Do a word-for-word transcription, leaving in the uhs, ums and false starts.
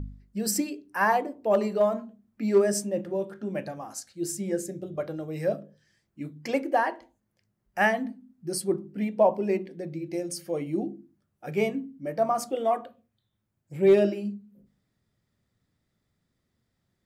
You see add Polygon P O S network to MetaMask. You see a simple button over here. You click that and this would pre-populate the details for you. Again, MetaMask will not really